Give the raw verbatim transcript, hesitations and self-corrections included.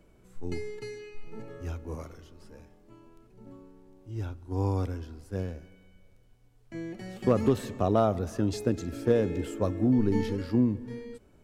Foi. E agora, José? E agora, José? Sua doce palavra, seu instante de febre, sua gula e jejum,